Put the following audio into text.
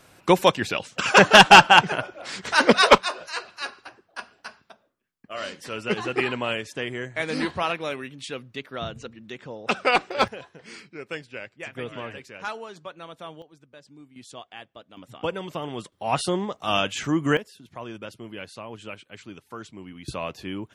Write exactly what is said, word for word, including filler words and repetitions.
Go fuck yourself. All right, so is that is that the end of my stay here? And the new product line where you can shove dick rods up your dick hole. Yeah, thanks, Jack. Yeah, thanks, right. thanks, guys. How was Button-Umathon? What was the best movie you saw at Button-Umathon? Button-Umathon was awesome. Uh, True Grit was probably the best movie I saw, which is actually the first movie we saw, too.